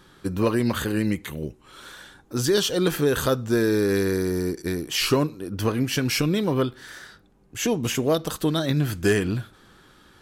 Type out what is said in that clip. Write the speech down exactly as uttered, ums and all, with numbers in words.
דברים אחרים יקרו. אז יש אלף ואחד אה, אה, שון, דברים שהם שונים, אבל שוב, בשורה התחתונה אין הבדל.